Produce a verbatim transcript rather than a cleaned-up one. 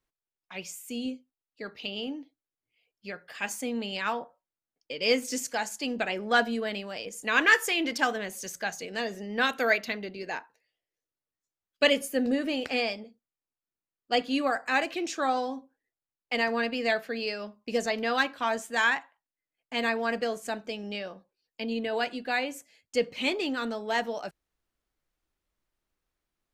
I see your pain. You're cussing me out. It is disgusting, but I love you anyways. Now, I'm not saying to tell them it's disgusting. That is not the right time to do that. But it's the moving in. Like, you are out of control, and I want to be there for you because I know I caused that, and I want to build something new. And you know what, you guys? Depending on the level of